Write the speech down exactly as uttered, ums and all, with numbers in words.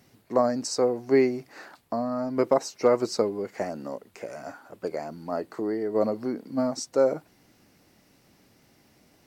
blind, sorry. I'm a bus driver, so I cannot care. I began my career on a Route Master.